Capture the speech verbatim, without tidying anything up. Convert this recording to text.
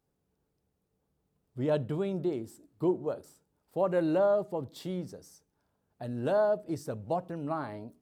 We are doing these good works for the love of Jesus, and love is the bottom line